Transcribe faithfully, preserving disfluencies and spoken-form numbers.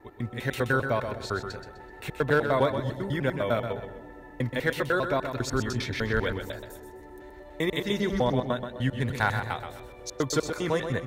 and care about the person, care about what you know, and care about the person you're sharing with. Anything you want, you can have. So, so claim it.